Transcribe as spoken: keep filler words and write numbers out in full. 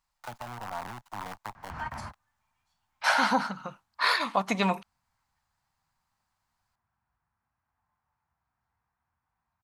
어떻게 뭐